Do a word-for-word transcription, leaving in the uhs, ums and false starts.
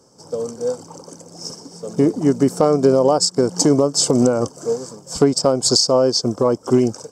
Stone girl. You, you'd be found in Alaska two months from now. Frozen. Three times the size and bright green.